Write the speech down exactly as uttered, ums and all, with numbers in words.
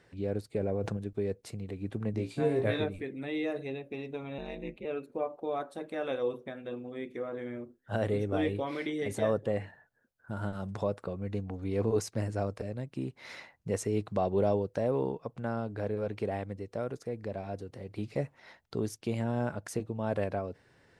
यार उसके अलावा तो मुझे कोई अच्छी नहीं लगी। तुमने देखी है हेरा हेरा फेरी? फेरी नहीं यार, हेरा फेरी तो मैंने नहीं देखी यार। उसको आपको अच्छा क्या लगा उसके अंदर मूवी के बारे में? अरे उसको ये भाई, कॉमेडी है ऐसा क्या? होता है। हाँ हाँ, बहुत कॉमेडी मूवी है वो। उसमें ऐसा होता है ना कि जैसे एक बाबूराव होता है, वो अपना घर वर किराए में देता है और उसका एक गराज होता है, ठीक है। तो इसके यहाँ अक्षय कुमार रह रहा होता है।